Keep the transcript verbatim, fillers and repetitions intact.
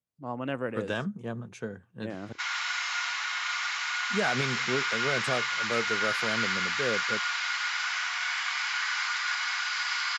Well, whenever it For is. For them? Yeah, I'm not sure. Yeah. It, yeah, I mean, we're, we're going to talk about the referendum in a bit, but